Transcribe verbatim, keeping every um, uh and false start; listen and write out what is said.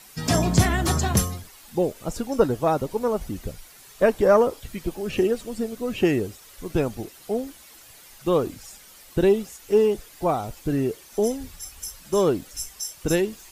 Bom, a segunda levada, como ela fica? É aquela que fica colcheias com semicolcheias. No tempo um, dois, três e quatro. um, dois, três